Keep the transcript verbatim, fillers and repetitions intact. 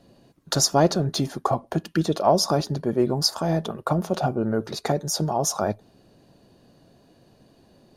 Das weite und tiefe Cockpit bietet ausreichende Bewegungsfreiheit und komfortable Möglichkeiten zum Ausreiten.